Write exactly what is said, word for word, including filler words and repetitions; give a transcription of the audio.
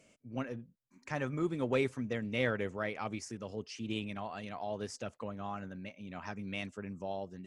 one kind of moving away from their narrative, right? Obviously the whole cheating and all, you know, all this stuff going on and the, you know, having Manfred involved and